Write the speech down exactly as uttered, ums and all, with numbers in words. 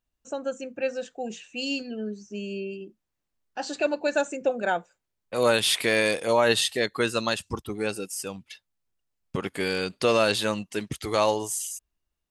relação das empresas com os filhos e achas que é uma coisa assim tão grave? Eu acho que é, eu acho que é a coisa mais portuguesa de sempre. Porque toda a gente em Portugal